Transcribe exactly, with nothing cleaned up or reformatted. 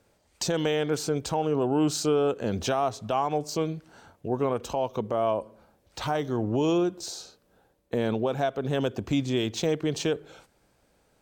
Tim Anderson, Tony La Russa, and Josh Donaldson. We're going to talk about Tiger Woods and what happened to him at the P G A Championship.